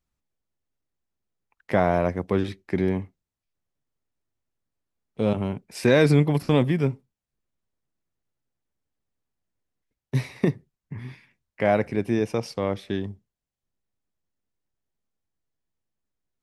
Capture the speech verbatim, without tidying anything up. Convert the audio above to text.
Caraca, pode crer. Aham. Sério, você nunca votou na vida? Cara, queria ter essa sorte aí.